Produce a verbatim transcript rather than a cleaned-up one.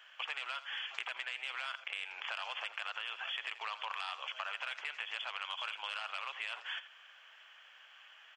de niebla y también hay niebla en Zaragoza, en Calatayud, si circulan por la A dos. Para evitar accidentes, ya saben, lo mejor es moderar la velocidad.